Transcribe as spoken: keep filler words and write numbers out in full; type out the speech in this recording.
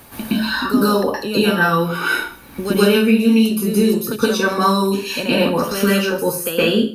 go, you know, whatever you need to do to put your mode in a more pleasurable state.